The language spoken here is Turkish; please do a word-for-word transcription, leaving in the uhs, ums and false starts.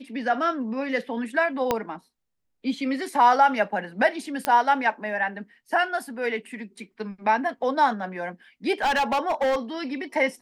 hiçbir zaman böyle sonuçlar doğurmaz. İşimizi sağlam yaparız. Ben işimi sağlam yapmayı öğrendim. Sen nasıl böyle çürük çıktın benden onu anlamıyorum. Git arabamı olduğu gibi test